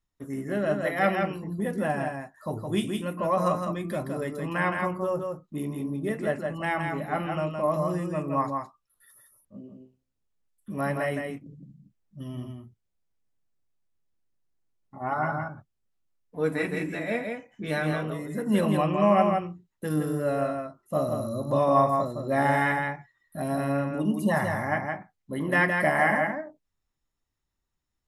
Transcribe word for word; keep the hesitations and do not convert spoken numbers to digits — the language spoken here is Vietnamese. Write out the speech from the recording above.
thì rất là dễ ăn, không biết là khẩu vị nó có hợp với cả người trong Nam không thôi, vì mình mình biết là trong Nam thì ăn nó có hơi ngọt ngọt. Ngoài này ừ. À, ôi thế thì dễ, vì Hà Nội rất nhiều món ngon, từ uh, phở bò, phở gà, uh, bún chả, bánh đa cá.